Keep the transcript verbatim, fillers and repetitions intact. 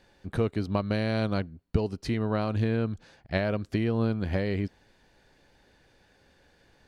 Cook is my man. I build a team around him. Adam Thielen, hey, he's